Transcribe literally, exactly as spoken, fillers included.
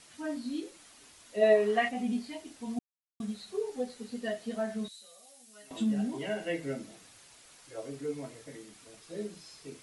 choisi euh, l'académicien qui prononce son discours, ou est-ce que c'est un tirage au sort? Il y a un règlement. Le règlement de l'Académie française, c'est